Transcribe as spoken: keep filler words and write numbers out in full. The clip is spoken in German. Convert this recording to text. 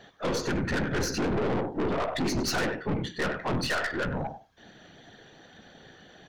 Aus dem Tempest-Tirol wurde ab diesem Zeitpunkt der Pontiac Le Mans.